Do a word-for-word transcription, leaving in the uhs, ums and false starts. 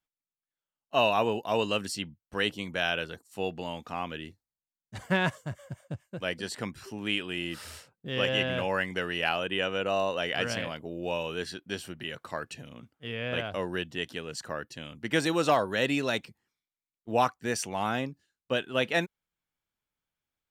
Oh, I would I would love to see Breaking Bad as a full blown comedy. Like just completely yeah. like ignoring the reality of it all. Like I'd right. say like, whoa, this this would be a cartoon. Yeah. Like a ridiculous cartoon. Because it was already like walked this line, but like and